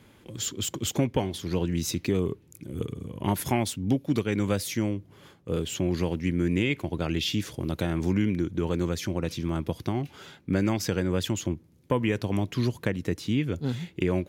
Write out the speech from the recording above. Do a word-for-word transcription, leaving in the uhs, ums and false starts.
ce, ce qu'on pense aujourd'hui, c'est que euh, en France, beaucoup de rénovations euh, sont aujourd'hui menées. Quand on regarde les chiffres, on a quand même un volume de, de rénovation relativement important. Maintenant, ces rénovations sont pas obligatoirement toujours qualitatives, mmh. et on,